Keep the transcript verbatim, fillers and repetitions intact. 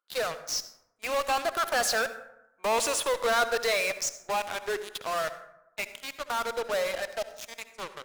Jones, you will gun the professor. Moses will grab the dames, one under each arm, and keep them out of the way until the shooting's over.